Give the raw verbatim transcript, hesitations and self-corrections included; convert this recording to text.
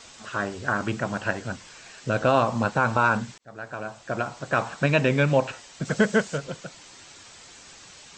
ไทยอ่าบินกลับมาไทยก่อนแล้วก็มาสร้างบ้านกลับแล้วกลับแล้วกลับแล้วกลับไม่งั้นเดี๋ยวเงินหมด